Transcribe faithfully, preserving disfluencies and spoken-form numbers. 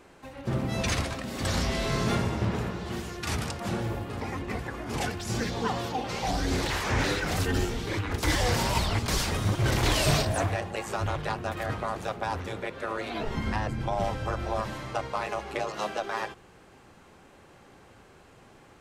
The deadly son of Dathomir carves a path to victory as Paul performs the final kill of the match.